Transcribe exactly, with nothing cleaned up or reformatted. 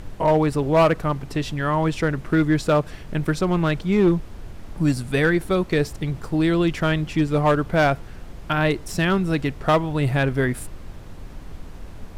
always a lot of competition. You're always trying to prove yourself. And for someone like you, who is very focused and clearly trying to choose the harder path, I, it sounds like it probably had a very